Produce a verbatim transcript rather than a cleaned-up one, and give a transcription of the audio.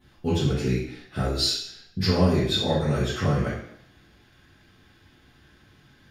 ultimately has drives organised crime